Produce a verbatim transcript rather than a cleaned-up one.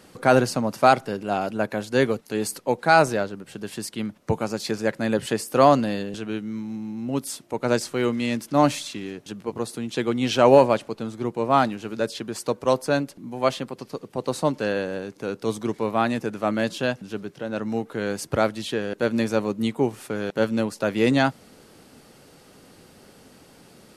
Kadry są otwarte dla, dla każdego. To jest okazja, żeby przede wszystkim pokazać się z jak najlepszej strony, żeby móc pokazać swoje umiejętności, żeby po prostu niczego nie żałować po tym zgrupowaniu, żeby dać siebie sto procent, bo właśnie po to, to, po to są te, te, to zgrupowanie, te dwa mecze, żeby trener mógł sprawdzić pewnych zawodników, pewne ustawienia.